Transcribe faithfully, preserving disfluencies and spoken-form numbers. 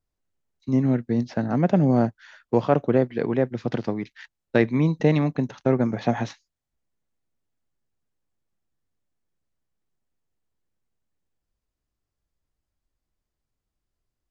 اتنين وأربعين سنة عامة. هو هو خارق ولعب ولعب لفترة طويلة. طيب مين تاني ممكن تختاره جنب حسام حسن؟